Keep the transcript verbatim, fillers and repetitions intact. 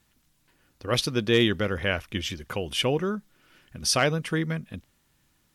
The rest of the day, your better half gives you the cold shoulder and the silent treatment, and